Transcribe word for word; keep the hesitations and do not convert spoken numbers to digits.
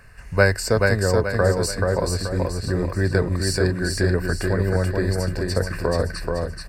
By accepting, By accepting our privacy, our privacy policy, policy, you agree that we save your data for twenty-one days to detect fraud.